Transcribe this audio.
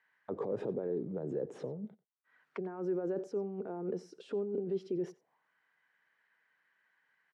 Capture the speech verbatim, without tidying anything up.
Verkäufer bei der Übersetzung? Genau, also Übersetzung ähm, ist schon ein wichtiges